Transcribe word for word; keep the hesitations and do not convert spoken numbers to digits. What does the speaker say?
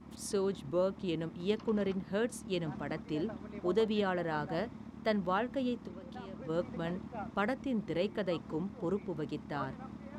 சோஜ்பர்க் எனும் இயக்குனரின் ஹெர்ட்ஸ் எனும் படத்தில் உதவியாளராக தன் வாழ்க்கையை துவக்கிய பெர்க்மன் படத்தின் திரைக்கதைக்கும் பொறுப்பு வகித்தார்.